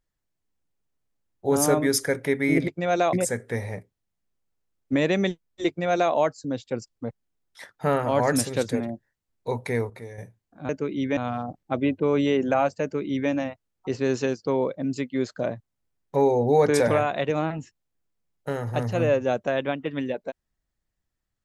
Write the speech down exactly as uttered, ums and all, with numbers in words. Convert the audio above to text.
वो सब अम, यूज करके भी लिखने वाला लिख मे, सकते हैं। मेरे में लिखने वाला ऑड सेमेस्टर्स में, हाँ, ऑड ऑड सेमेस्टर्स में सेमेस्टर। है। Okay okay. अ, तो इवन अभी तो ये लास्ट है तो इवन है, इस वजह से तो एमसीक्यूज का है। ओ, वो तो ये अच्छा है। थोड़ा एडवांस हाँ हाँ अच्छा हाँ। रह जाता है, एडवांटेज मिल जाता है।